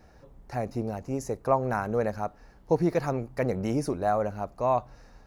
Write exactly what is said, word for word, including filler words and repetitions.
แทนทีมงานที่เซตกล้องนานด้วยนะครับพวกพี่ก็ทำกันอย่างดีที่สุดแล้วนะครับก็